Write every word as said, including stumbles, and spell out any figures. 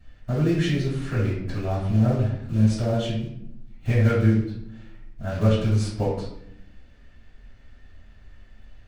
I believe she is afraid to laugh loud, lest I should hear her boot, and rush to the spot.